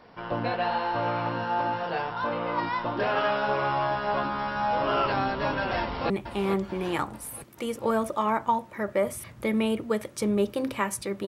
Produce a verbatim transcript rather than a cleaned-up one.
And nails. These oils are all-purpose. They're made with Jamaican castor beans.